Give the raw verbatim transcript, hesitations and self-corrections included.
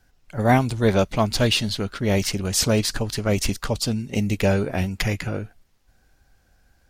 Around the river plantations were created where slaves cultivated cotton, indigo, and cacao.